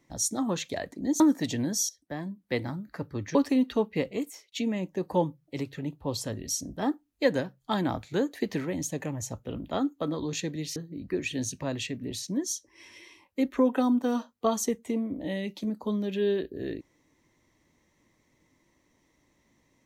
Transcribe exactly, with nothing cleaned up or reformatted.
Aslında hoş geldiniz. Anlatıcınız ben Benan Kapıcı. botanitopya at gmail nokta com elektronik posta adresinden ya da aynı adlı Twitter ve Instagram hesaplarımdan bana ulaşabilirsiniz. Görüşlerinizi paylaşabilirsiniz. E, programda bahsettiğim e, kimi konuları e,